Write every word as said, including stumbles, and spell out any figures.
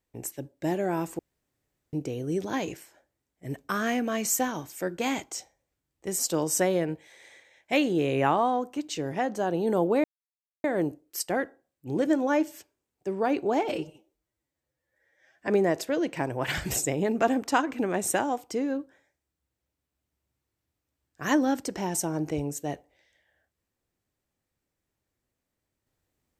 the better off in daily life. And I myself forget. This still saying, hey, y'all, get your heads out of you-know-where and start living life the right way. I mean, that's really kind of what I'm saying, but I'm talking to myself too. I love to pass on things that